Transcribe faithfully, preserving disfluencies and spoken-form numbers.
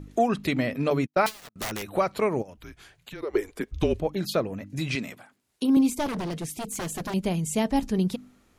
ultime novità dalle quattro ruote, chiaramente dopo il Salone di Ginevra. Il Ministero della Giustizia statunitense ha aperto un'inchiesta